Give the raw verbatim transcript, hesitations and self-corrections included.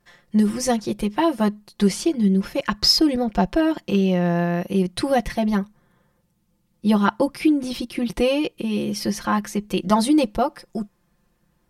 Ne vous inquiétez pas, votre dossier ne nous fait absolument pas peur et, euh, et tout va très bien. Il n'y aura aucune difficulté et ce sera accepté. Dans une époque où